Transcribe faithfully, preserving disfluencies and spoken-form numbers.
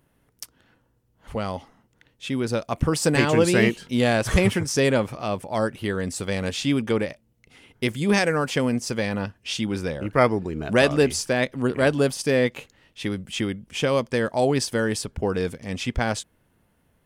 well, she was a, a personality. Patron saint. Yes, patron saint of, of art here in Savannah. She would go to, if you had an art show in Savannah, she was there. You probably met Red Bobby. lipstick. Red yeah. lipstick. She would she would show up there, always very supportive, and she passed